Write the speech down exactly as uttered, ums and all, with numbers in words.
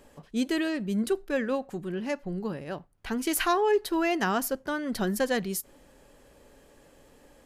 이들을 민족별로 구분을 해 본 거예요. 당시 사월 초에 나왔었던 전사자 리스트